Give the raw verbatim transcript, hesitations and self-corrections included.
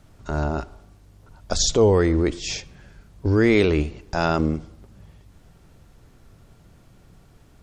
uh, a story which really um,